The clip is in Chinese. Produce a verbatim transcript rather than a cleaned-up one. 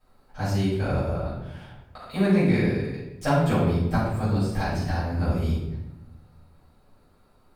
他是一个，呃因为那个张九龄大部分都是弹吉他跟和音，